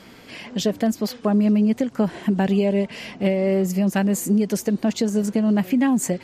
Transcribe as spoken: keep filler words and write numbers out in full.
że w ten sposób łamiemy nie tylko bariery e, związane z niedostępnością ze względu na finanse,